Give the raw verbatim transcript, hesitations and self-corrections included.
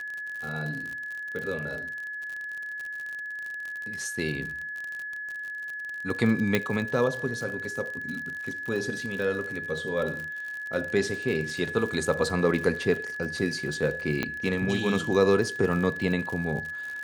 al, perdón, al, este, lo que me comentabas, pues es algo que está, que puede ser similar a lo que le pasó al, al P S G, ¿cierto? Lo que le está pasando ahorita al, Chel- al Chelsea, o sea, que tienen muy buenos Y jugadores, pero no tienen como